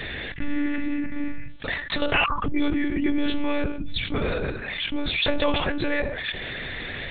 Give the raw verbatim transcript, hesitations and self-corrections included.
这个大有有有没有什么什么什么三角船之类的？